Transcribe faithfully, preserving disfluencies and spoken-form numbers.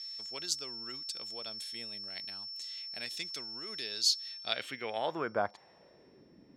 of what is the root of what I'm feeling right now. And I think the root is, uh, if we go all the way back to